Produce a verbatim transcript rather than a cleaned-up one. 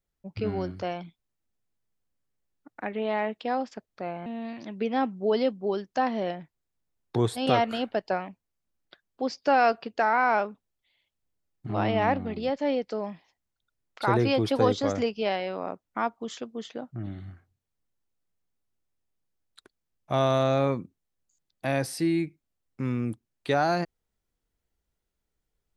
वो क्यों हम्म। बोलता है? अरे यार क्या हो सकता है? हम्म, बिना बोले बोलता है। नहीं यार, पुस्तक। नहीं पता। पुस्तक, किताब। वाह यार, हम्म। बढ़िया था ये तो। चलिए काफी एक अच्छे पूछता है एक क्वेश्चंस और। लेके आए हो आप। हाँ, पूछ लो पूछ लो। हम्म। आ, ऐसी हम्म, क्या